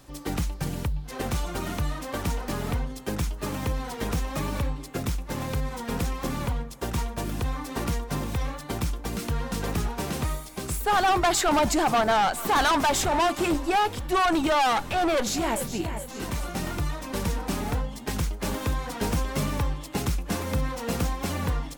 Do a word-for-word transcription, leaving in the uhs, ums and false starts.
سلام به شما جوانا، سلام به شما که یک دنیا انرژی هستید.